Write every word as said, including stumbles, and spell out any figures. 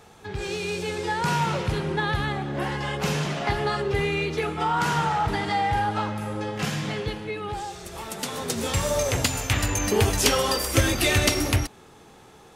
What you're thinking